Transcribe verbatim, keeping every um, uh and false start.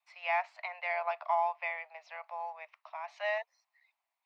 So yes, and they're like all very miserable with classes.